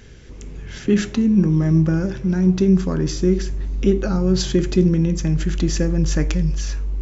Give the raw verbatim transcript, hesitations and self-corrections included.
fifteen November nineteen forty-six, eight hours fifteen minutes and fifty-seven Seconds.